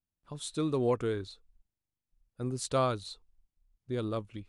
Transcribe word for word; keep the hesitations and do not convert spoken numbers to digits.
How still the water is. And the stars, they are lovely.